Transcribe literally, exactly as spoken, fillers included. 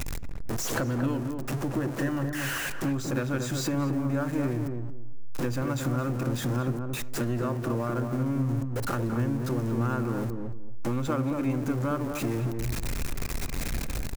Cambiando un poco de tema, me gustaría saber si usted en algún viaje, ya sea nacional o internacional, se ha llegado a probar algún alimento, animal o, o no sé, algún ingrediente raro que